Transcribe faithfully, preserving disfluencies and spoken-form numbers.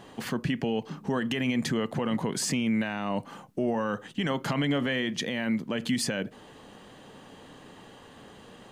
for people who are getting into a quote unquote scene now, or, you know, coming of age and, like you said,